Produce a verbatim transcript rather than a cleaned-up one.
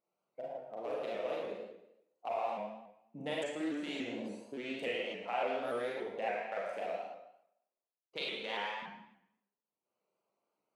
Okay, I like it, I like it. Um, next three seasons, who are you taking? Kyler Murray or Dak Prescott? Take Dak.